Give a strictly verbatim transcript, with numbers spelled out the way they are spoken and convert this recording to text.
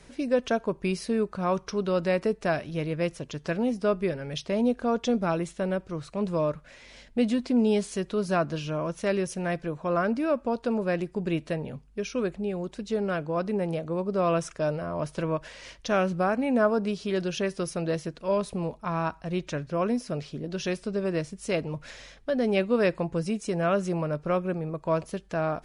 Fotografi ga čak opisuju kao čudo od deteta, jer je već sa četrnaest dobio nameštenje kao čembalista na pruskom dvoru. Međutim, nije se tu zadržao. Odselio se najpre u Holandiju, a potom u Veliku Britaniju. Još uvek nije utvrđena godina njegovog dolaska na ostrvo. Charles Barney navodi hiljadu šeststo osamdeset osmu, a Richard Rawlinson hiljadu šeststo devedeset sedmu. Mada njegove kompozicije nalazimo na programima koncerta